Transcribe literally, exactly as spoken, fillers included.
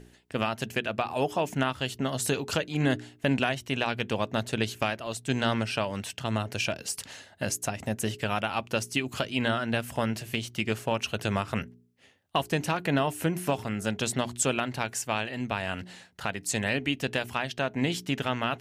Gewartet wird aber auch auf Nachrichten aus der Ukraine, wenngleich die Lage dort natürlich weitaus dynamischer und dramatischer ist. Es zeichnet sich gerade ab, dass die Ukrainer an der Front wichtige Fortschritte machen. Auf den Tag genau fünf Wochen sind es noch zur Landtagswahl in Bayern. Traditionell bietet der Freistaat nicht die dramatische